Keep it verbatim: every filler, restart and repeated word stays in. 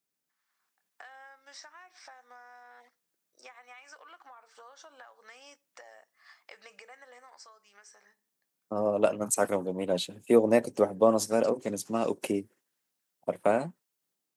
آآ مش عارفة ما يعني عايزة أقول لك ما أعرفلهاش إلا أغنية ابن الجيران اللي هنا قصادي مثلًا. آه لأ نانسي عجرم جميلة عشان في أغنية كنت باحبها وأنا صغير أوي كان اسمها أوكي، عارفاها؟